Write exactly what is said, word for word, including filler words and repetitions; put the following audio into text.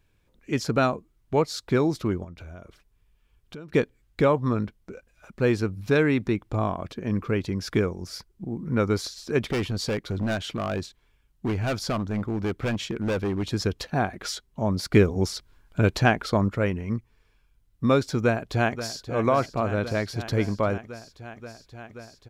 It's about what skills do we want to have. Don't forget, government plays a very big part in creating skills. You know, the education sector is nationalised. We have something called the apprenticeship levy, which is a tax on skills and a tax on training. Most of that tax, a large part of that tax, is taken by